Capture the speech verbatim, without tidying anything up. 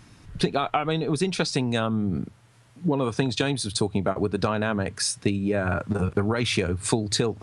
I, I mean, it was interesting. Um, one of the things James was talking about with the dynamics, the uh, the, the ratio full tilt